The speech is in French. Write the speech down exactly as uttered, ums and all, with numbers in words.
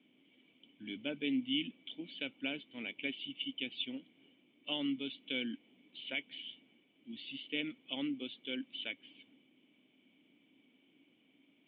Le babendil trouve sa place dans la classification Hornbostel-Sachs ou système Hornbostel-Sachs.